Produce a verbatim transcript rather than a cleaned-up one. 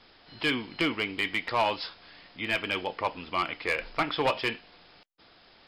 do do ring me, because you never know what problems might occur. Thanks for watching.